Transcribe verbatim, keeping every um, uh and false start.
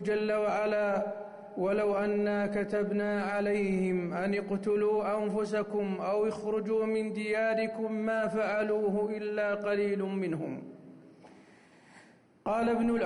جل وعلا: ولو أنا كتبنا عليهم أن اقتلوا أنفسكم أو اخرجوا من دياركم ما فعلوه إلا قليل منهم. قال ابن